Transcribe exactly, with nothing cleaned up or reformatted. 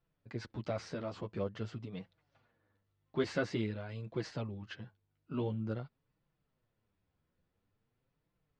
che sputasse la sua pioggia su di me. Questa sera, in questa luce, Londra